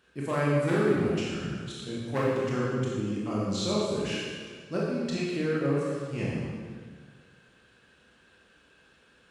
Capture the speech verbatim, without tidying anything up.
If I am very much in earnest and quite determined to be unselfish, let me take care of him.